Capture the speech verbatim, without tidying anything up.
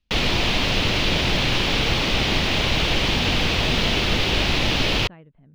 Side of him.